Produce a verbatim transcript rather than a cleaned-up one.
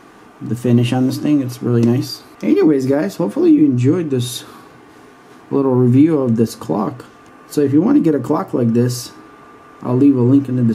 the finish on this thing. It's really nice. Anyways, guys, hopefully you enjoyed this little review of this clock. So if you want to get a clock like this, I'll leave a link in the description.